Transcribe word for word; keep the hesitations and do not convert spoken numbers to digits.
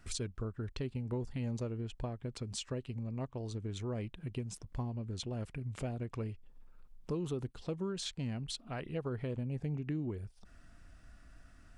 said Perker, taking both hands out of his pockets and striking the knuckles of his right against the palm of his left emphatically. "Those are the cleverest scamps I ever had anything to do with."